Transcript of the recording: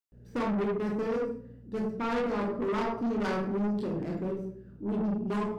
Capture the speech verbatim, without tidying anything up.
Some witnesses, despite our proactive outreach and efforts, we did not